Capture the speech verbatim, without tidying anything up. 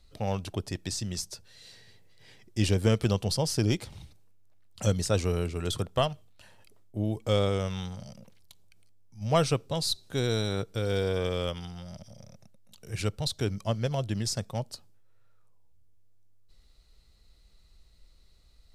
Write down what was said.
prends du côté pessimiste. Et je vais un peu dans ton sens, Cédric, euh, mais ça, je ne le souhaite pas. Où, euh, moi, je pense que, euh, je pense que même en deux mille cinquante,